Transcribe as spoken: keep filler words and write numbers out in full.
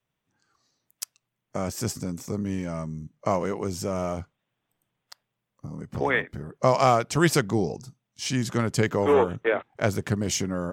uh, assistants. Let me. Um, oh, it was. Uh, let me pull Wait. it up here. Oh, uh, Teresa Gould. She's going to take over Gould, yeah. as the commissioner